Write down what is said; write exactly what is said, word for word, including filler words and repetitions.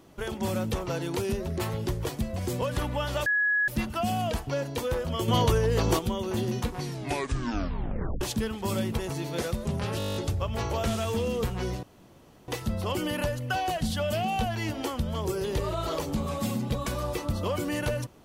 Embora dólar we. Hoje o Kwanza ficou perto e mama we, mama we. Eles querem embora e desce Veracruz. Vamos parar aonde? Só me resta chorar e mama we. Só me resta